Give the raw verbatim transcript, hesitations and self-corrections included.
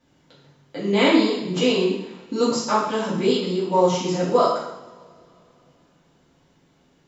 A nanny, Jane, looks after her baby while she's at work.